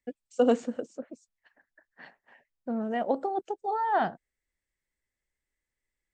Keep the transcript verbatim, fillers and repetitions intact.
そうそうそうそう。そうね、弟とは